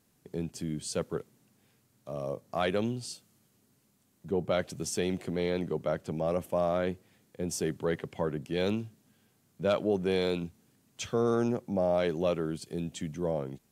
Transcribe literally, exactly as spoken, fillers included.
into separate uh, items, go back to the same command, go back to modify, and say break apart again. That will then turn my letters into drawings.